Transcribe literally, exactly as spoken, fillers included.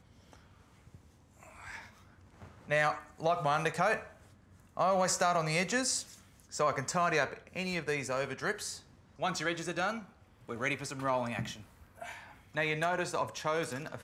Now, like my undercoat, I always start on the edges so I can tidy up any of these over drips. Once your edges are done, we're ready for some rolling action. Now you notice that I've chosen a